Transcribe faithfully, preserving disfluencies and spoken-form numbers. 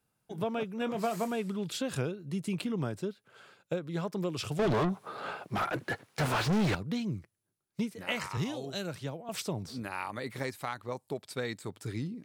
Waarmee ik, nee, maar waar, waarmee ik bedoel te zeggen, die tien kilometer, uh, je had hem wel eens gewonnen, maar d- dat was niet jouw ding. Niet nou, echt heel erg jouw afstand. Nou, maar ik reed vaak wel top twee, top drie.